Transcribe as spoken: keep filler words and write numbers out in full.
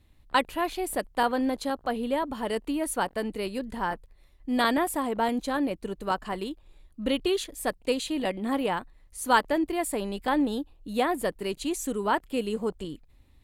अठराशे सत्तावन्नच्या पहिल्या भारतीय स्वातंत्र्ययुद्धात नानासाहेबांच्या नेतृत्वाखाली ब्रिटीश सत्तेशी लढणाऱ्या स्वातंत्र्यसैनिकांनी या जत्रेची सुरुवात केली होती.